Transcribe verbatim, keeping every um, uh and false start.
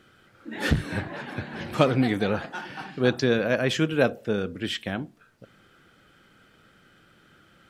Pardon me if there are. But uh, I, I shooted at the British camp.